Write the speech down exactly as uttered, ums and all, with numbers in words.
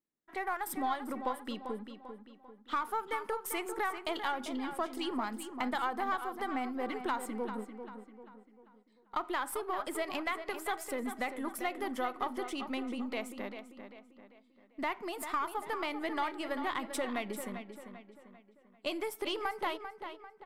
on a small group of people. Half of them took six grams L-arginine for three months and the other half of the men were in placebo group. A placebo is an inactive substance that looks like the drug of the treatment being tested. That means half of the men were not given the actual medicine. In this three-month time,